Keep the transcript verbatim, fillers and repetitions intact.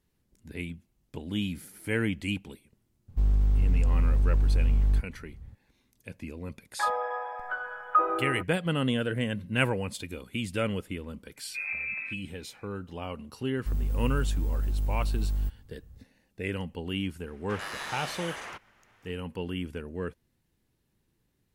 They believe very deeply in the honor of representing your country at the Olympics. Gary Bettman, on the other hand, never wants to go. He's done with the Olympics. Um, he has heard loud and clear from the owners, who are his bosses, that they don't believe they're worth the hassle. They don't believe they're worth